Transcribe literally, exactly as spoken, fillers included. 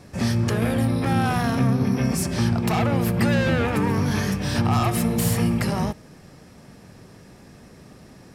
thirty miles, a pot of gold, I often think of